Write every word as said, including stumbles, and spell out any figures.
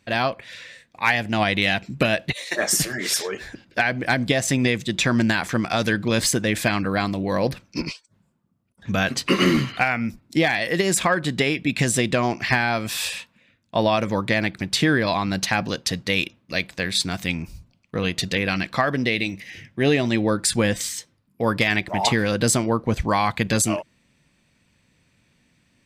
out. I have no idea, but yeah, seriously, I'm, I'm guessing they've determined that from other glyphs that they found around the world. But um, yeah, it is hard to date because they don't have a lot of organic material on the tablet to date. Like there's nothing really to date on it. Carbon dating really only works with organic rock. material. It doesn't work with rock. It doesn't. Oh.